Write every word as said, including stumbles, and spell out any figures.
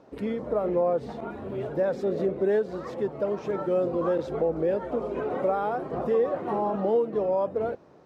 Que para nós, dessas empresas que estão chegando nesse momento, para ter uma mão de obra